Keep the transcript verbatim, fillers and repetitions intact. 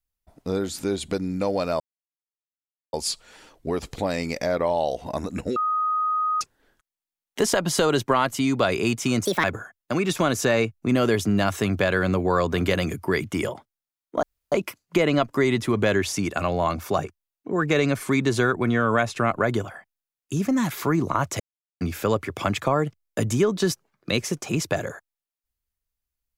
There's there's been no one else worth playing at all on the North. This episode is brought to you by A T and T Fiber. And we just want to say, we know there's nothing better in the world than getting a great deal. Like getting upgraded to a better seat on a long flight. Or getting a free dessert when you're a restaurant regular. Even that free latte when you fill up your punch card, a deal just makes it taste better.